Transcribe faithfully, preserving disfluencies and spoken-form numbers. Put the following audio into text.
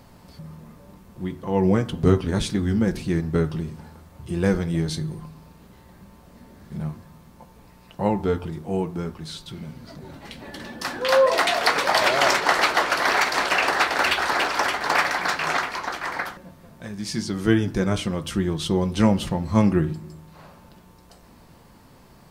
We all went to Berkeley. Actually, we met here in Berkeley eleven years ago. You know, all Berkeley, all Berkeley students. And this is a very international trio. So on drums from Hungary,